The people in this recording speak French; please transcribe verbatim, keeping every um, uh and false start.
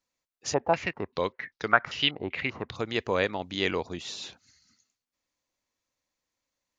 C'est à cette époque que Maksim écrit ses premiers poèmes en biélorusse.